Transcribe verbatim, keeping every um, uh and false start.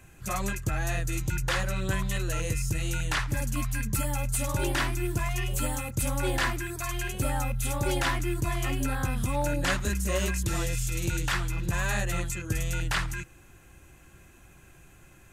Call him private, you better learn your lesson. Now get the Deltone, Deltone, Deltone, I'm not home. Another text message, I'm not answering.